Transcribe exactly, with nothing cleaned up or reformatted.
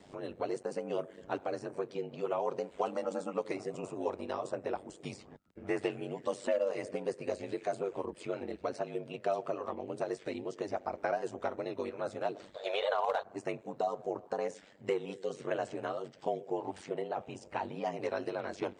en el cual este señor, al parecer, fue quien dio la orden, o al menos eso es lo que dicen sus subordinados ante la justicia. Desde el minuto cero de esta investigación del caso de corrupción en el cual salió implicado Carlos Ramón González, pedimos que se apartara de su cargo en el gobierno nacional. Y miren ahora, está imputado por tres delitos relacionados con corrupción en la Fiscalía General de la Nación.